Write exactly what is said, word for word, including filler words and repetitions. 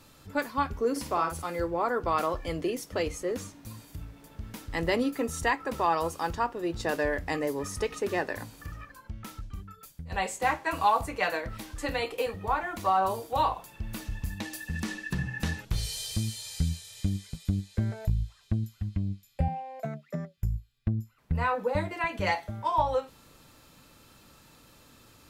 Put hot glue spots on your water bottle in these places, and then you can stack the bottles on top of each other and they will stick together. And I stacked them all together to make a water bottle wall. Now where did I get all of